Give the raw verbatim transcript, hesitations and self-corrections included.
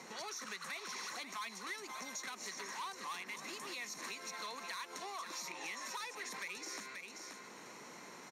awesome adventures and find really cool stuff to do online at P B S Kids Go dot org. See you in cyberspace. Space.